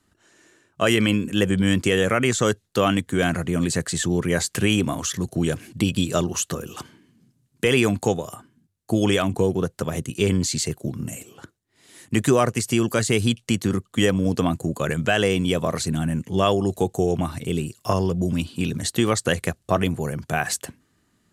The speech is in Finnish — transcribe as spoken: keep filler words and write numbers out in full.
Aiemmin levymyyntiä ja radiosoittoa, nykyään radion lisäksi suuria striimauslukuja digialustoilla. Peli on kovaa. Kuulija on koukutettava heti ensisekunneilla. Nykyartisti julkaisee hittityrkkyjä muutaman kuukauden välein ja varsinainen laulukokooma eli albumi ilmestyy vasta ehkä parin vuoden päästä.